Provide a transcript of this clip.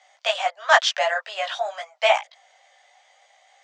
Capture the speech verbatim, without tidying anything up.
They had much better be at home in bed.